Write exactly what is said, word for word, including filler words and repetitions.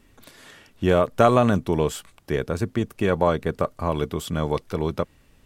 Ja tällainen tulos tietäisi pitkiä vaikeita hallitusneuvotteluita.